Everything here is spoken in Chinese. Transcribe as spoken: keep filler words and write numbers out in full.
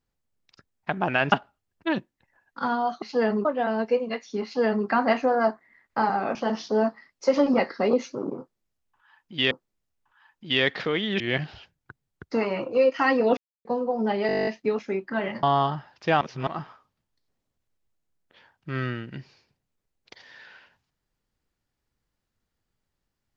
还蛮难的。啊，是，或者给你个提示，你刚才说的呃设施其实也可以属于，也也可以学对，因为它有公共的，也有属于个人。啊，这样子吗？嗯，